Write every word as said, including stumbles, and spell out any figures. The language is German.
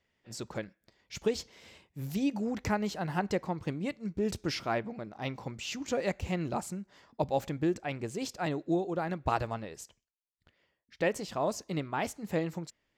zu können. Sprich, wie gut kann ich anhand der komprimierten Bildbeschreibungen einen Computer erkennen lassen, ob auf dem Bild ein Gesicht, eine Uhr oder eine Badewanne ist? Stellt sich raus, in den meisten Fällen funktioniert